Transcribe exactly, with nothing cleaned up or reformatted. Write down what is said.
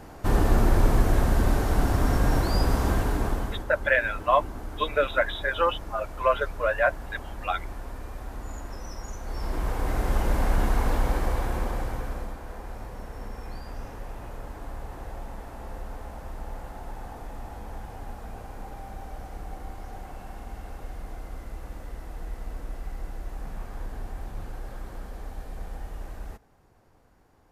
Aquesta pren el nom d'un dels accessos al clos emmurallat de Montblanc.